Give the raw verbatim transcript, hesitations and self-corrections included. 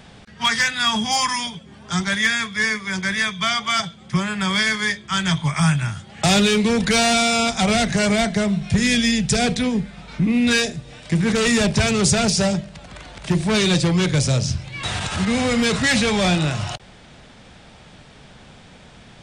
Wajana huru, angalia wewe, angalia baba, tuone na wewe ana kwa ana. Alenguka haraka haraka, mpili, tatu, nne, kifika hii ya tano sasa kifua inachomeka sasa. Nguvu imekwisha bwana.